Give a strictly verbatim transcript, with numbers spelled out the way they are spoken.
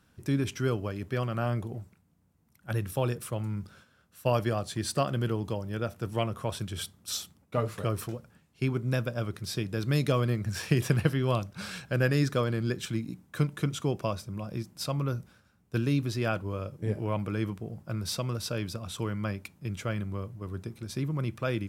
Do this drill where you'd be on an angle and he'd volley it from five yards. So you start in the middle of the goal and you'd have to run across and just go for go it. for it. He would never, ever concede. There's me going in conceding every one. And then he's going in literally, couldn't, couldn't score past him. Like he's, some of the, the levers he had were yeah. were unbelievable. And the, some of the saves that I saw him make in training were, were ridiculous. Even when he played, he